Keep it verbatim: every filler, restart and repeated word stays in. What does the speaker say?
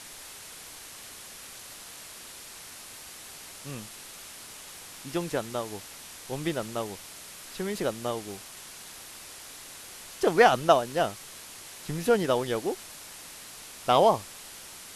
응. 이정지 안 나오고, 원빈 안 나오고, 최민식 안 나오고. 진짜 왜 안 나왔냐? 김수현이 나오냐고? 나와.